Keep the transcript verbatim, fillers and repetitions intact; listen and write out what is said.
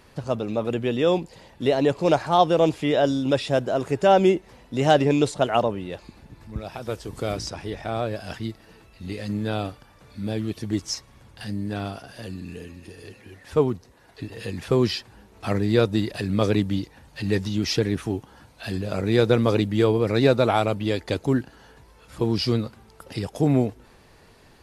المنتخب المغربي اليوم لأن يكون حاضرا في المشهد الختامي لهذه النسخة العربية. ملاحظتك صحيحة يا أخي، لأن ما يثبت أن الفوج الفوج الرياضي المغربي الذي يشرف الرياضة المغربية والرياضة العربية ككل فوج يقوم